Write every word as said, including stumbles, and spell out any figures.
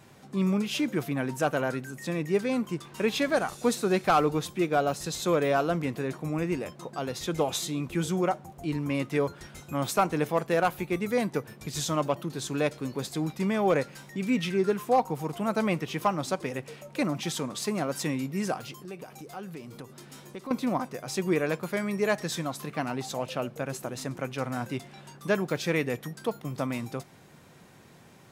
Il municipio, finalizzato alla realizzazione di eventi, riceverà questo decalogo, spiega l'assessore all'ambiente del comune di Lecco, Alessio Dossi. In chiusura, il meteo. Nonostante le forti raffiche di vento che si sono abbattute su Lecco in queste ultime ore, i vigili del fuoco fortunatamente ci fanno sapere che non ci sono segnalazioni di disagi legati al vento. E continuate a seguire Lecco F M in diretta sui nostri canali social per restare sempre aggiornati. Da Luca Cereda è tutto, appuntamento